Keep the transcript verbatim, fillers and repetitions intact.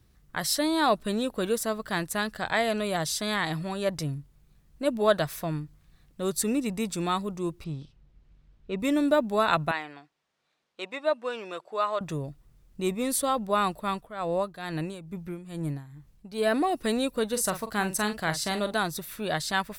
Ahyɛn a ɔpanyin Kwadwo Safo Kantanka ayɛ no yɛ ahyɛn a ɛho yɛ den, ne boɔ da fam, na otumi didi dwuma ahodoɔ pii. Ebinom bɛboa aban no, ebi bɛboa nnwumakuo ahodoɔ, na ebi nso aboa ankorankora a wɔwɔ Ghana ne Abibirim ha nyinaa. Deɛ ɛma ɔpanyin Kwadwo Safo Kantanka ahyɛn no da nso firi ahyɛn